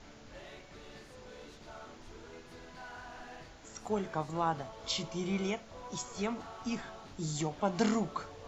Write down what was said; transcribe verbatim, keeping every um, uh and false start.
сколько влада четыре лет и семь их ее подруг